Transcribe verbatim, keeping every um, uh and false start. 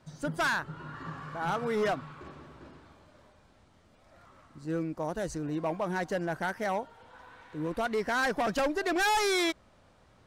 rất xa, khá nguy hiểm. Dương có thể xử lý bóng bằng hai chân là khá khéo. Tình huống thoát đi khá hay, khoảng trống dứt điểm ngay.